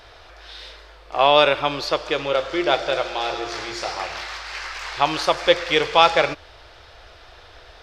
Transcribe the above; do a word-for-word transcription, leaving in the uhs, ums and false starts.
और हम सब के मुरब्बी डॉक्टर अम्मार रिजवी साहब हम सब पे कृपा करने